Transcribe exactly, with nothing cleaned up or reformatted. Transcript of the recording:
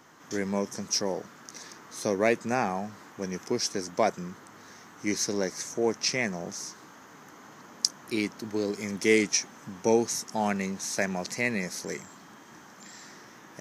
remote control. So right now, when you push this button, you select four channels. It will engage both awnings simultaneously.